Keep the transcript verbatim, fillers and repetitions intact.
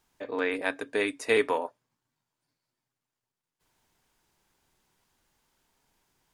quietly at the big table.